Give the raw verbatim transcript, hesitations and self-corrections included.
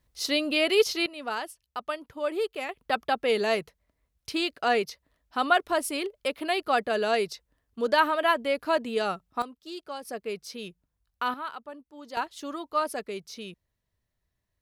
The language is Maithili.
शृंगेरी श्रीनिवास अपन ठोड़ीकेँ टपटपेलथि, ठीक अछि, हमर फसिल एखनहि कटल अछि, मुदा हमरा देखय दिअ हम की कऽ सकैत छी, अहाँ अपन पूजा शुरू कऽ सकैत छी।